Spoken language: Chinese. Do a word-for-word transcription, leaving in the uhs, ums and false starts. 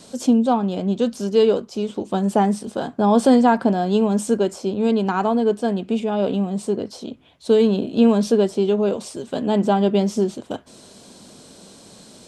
青壮年，你就直接有基础分三十分，然后剩下可能英文四个七，因为你拿到那个证，你必须要有英文四个七，所以你英文四个七就会有十分，那你这样就变四十分。